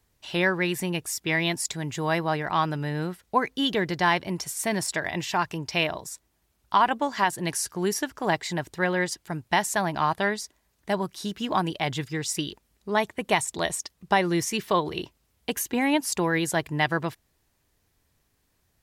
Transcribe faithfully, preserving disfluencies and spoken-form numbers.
Hair-raising experience to enjoy while you're on the move, or eager to dive into sinister and shocking tales, Audible has an exclusive collection of thrillers from best-selling authors that will keep you on the edge of your seat, like The Guest List by Lucy Foley. Experience stories like never before.